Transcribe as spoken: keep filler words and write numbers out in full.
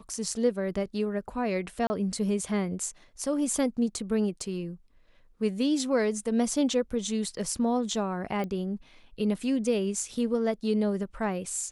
ox's liver that you required fell into his hands, so he sent me to bring it to you." With these words, the messenger produced a small jar, adding, "In a few days he will let you know the price."